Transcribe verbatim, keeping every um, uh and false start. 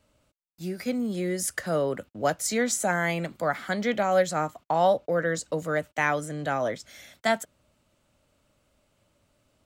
You can use code What's Your Sign for one hundred dollars off all orders over one thousand dollars. That's